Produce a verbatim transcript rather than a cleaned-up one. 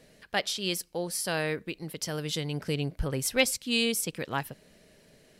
But she has also written for television, including Police Rescue, Secret Life of